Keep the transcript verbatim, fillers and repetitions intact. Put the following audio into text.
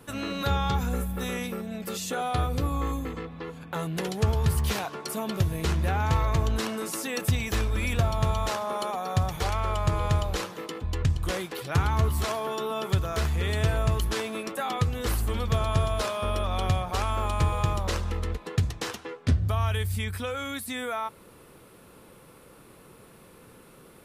Nothing to show, and the walls kept tumbling down in the city that we love. Grey clouds all over the hills, bringing darkness from above. But if you close your eyes,